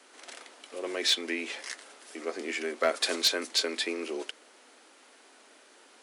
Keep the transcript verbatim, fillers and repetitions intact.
A lot of Mason Bee people I think usually about ten cent centimes or